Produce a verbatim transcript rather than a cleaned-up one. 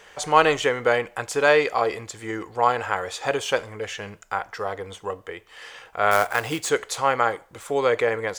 My name's Jamie Bain, and today I interview Ryan Harris, Head of Strength and Conditioning at Dragons Rugby. Uh, and he took time out before their game against